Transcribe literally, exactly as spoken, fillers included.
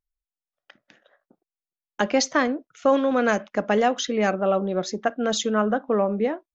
Aquest any fou nomenat capellà auxiliar de la Universitat Nacional de Colòmbia.